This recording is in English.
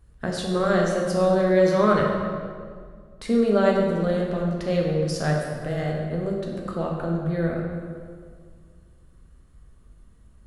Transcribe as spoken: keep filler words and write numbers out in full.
I surmise that's all there is on it. Toomey lighted the lamp on the table beside the bed and looked at the clock on the bureau.